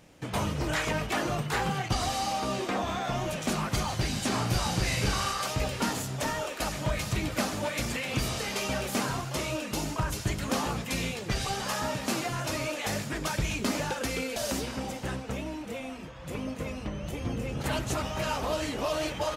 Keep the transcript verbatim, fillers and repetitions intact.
Chaka, hoi, hoi,